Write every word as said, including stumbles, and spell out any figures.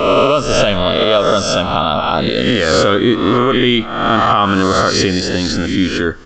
runs the same one. Yeah, it runs the same kind of idea. Yeah, so it, it would be uncommon to start seeing these things in the future.